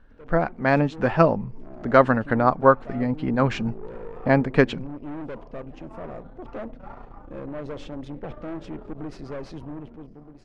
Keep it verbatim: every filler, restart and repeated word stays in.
Pratt managed the helm. The governor could not work the Yankee notion, and the kitchen.